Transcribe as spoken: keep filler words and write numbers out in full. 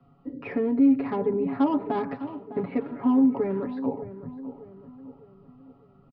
Trinity Academy, Halifax, and Hipperholm Grammar School.